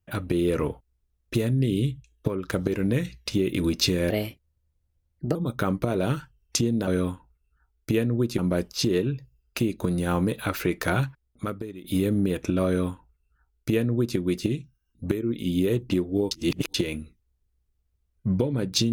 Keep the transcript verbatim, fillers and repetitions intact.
abiro, pien ni pol kabedone tye i wi cere. Dho ma Kampala tye nayo pien weche namba acel ki kunyaw me Afrika ma bedo iye mit loyo, pien weche weche bedo iye diwok ceng. Boma